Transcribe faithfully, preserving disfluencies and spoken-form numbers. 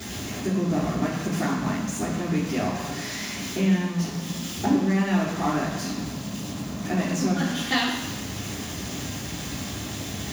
the glabella, like the frown lines, like no big deal. And I ran out of product. And I, so